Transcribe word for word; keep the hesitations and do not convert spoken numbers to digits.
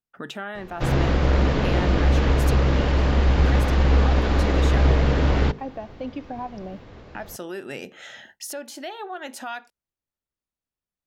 return on investment, and measurements to complete. Kristen, welcome to the show. Hi, Beth. Thank you for having me. Absolutely. So today I want to talk